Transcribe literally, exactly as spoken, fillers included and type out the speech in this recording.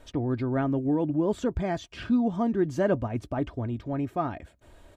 Storage around the world will surpass two hundred zettabytes by twenty twenty-five.